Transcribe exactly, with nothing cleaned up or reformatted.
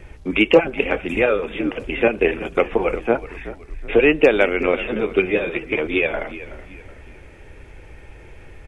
militantes, afiliados, simpatizantes de nuestra fuerza, frente a la renovación de autoridades que había